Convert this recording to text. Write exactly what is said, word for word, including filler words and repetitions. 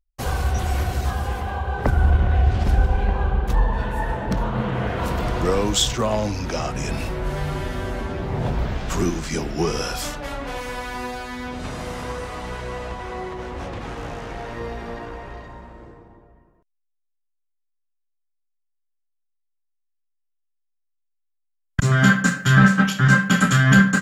Grow strong, Guardian. Prove your worth.